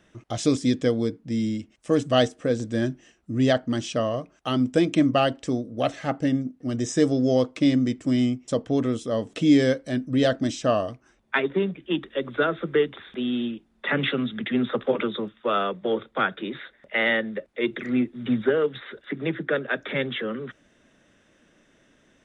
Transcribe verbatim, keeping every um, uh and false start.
associated with the first vice president, Riek Machar. I'm thinking back to what happened when the civil war came between supporters of Kiir and Riek Machar. I think it exacerbates the tensions between supporters of uh, both parties, and it re- deserves significant attention.